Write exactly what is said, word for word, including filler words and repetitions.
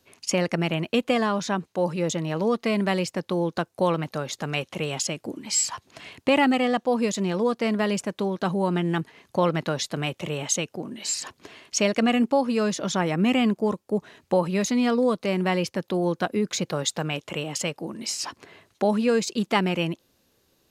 Selkämeren eteläosa, pohjoisen ja luoteen välistä tuulta kolmetoista metriä sekunnissa. Perämerellä pohjoisen ja luoteen välistä tuulta huomenna kolmetoista metriä sekunnissa. Selkämeren pohjoisosa ja merenkurkku, pohjoisen ja luoteen välistä tuulta yksitoista metriä sekunnissa. Pohjois-Itämeren